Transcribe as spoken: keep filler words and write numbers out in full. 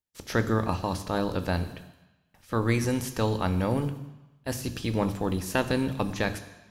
trigger a hostile event. For reasons still unknown, S C P one forty-seven objects